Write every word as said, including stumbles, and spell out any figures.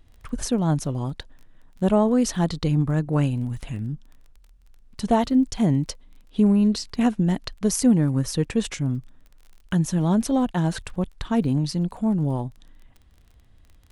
with Sir Launcelot, that always had Dame Bragwaine with him. To that intent he weened to have met the sooner with Sir Tristram, and Sir Launcelot asked what tidings in Cornwall.